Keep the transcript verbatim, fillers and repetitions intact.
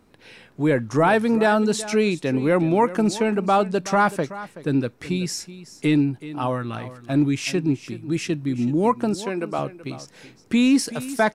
We are driving down the street and we are more concerned about the traffic than the peace in our life. And we shouldn't be. We should be more concerned about peace. Peace affects